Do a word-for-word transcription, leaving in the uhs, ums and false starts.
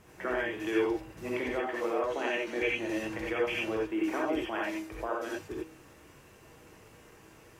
trying to do in conjunction with our planning commission and in conjunction with the county's planning department